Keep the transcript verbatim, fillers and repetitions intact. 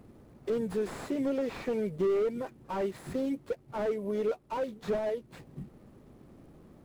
In the simulation game, I think I will hijack